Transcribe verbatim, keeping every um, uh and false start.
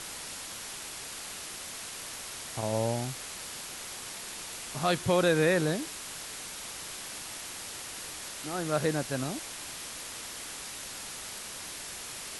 Oh. Ay, pobre de él, ¿eh? No, imagínate, ¿no?